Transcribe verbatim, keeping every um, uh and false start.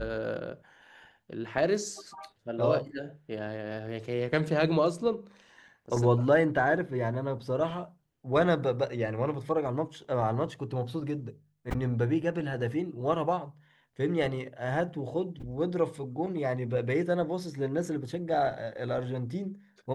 آه، الحارس. فاللي هو ايه اه ده، هي هي هي كان في هجمه اصلا. بس والله انت عارف يعني انا بصراحه، وانا ب... ب- يعني وانا بتفرج على الماتش على الماتش كنت مبسوط جدا ان مبابي جاب الهدفين ورا بعض. فاهمني يعني هات وخد واضرب في الجون. يعني ب... بقيت انا باصص للناس اللي بتشجع الارجنتين